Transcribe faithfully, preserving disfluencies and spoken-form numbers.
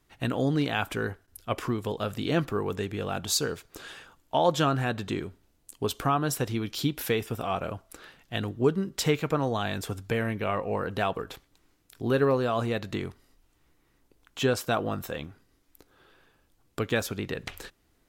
and only after approval of the emperor would they be allowed to serve. All John had to do was promise that he would keep faith with Otto and wouldn't take up an alliance with Berengar or Adalbert. Literally all he had to do. Just that one thing. But guess what he did?